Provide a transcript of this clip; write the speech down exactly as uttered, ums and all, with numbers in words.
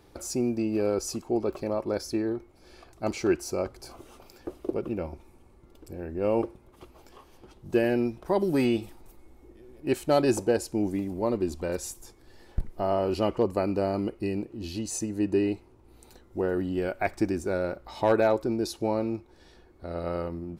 I've seen the uh, sequel that came out last year. I'm sure it sucked, but you know, there you go. Then probably, if not his best movie, one of his best, uh, Jean-Claude Van Damme in J C V D, where he uh, acted his uh, heart out in this one. Um,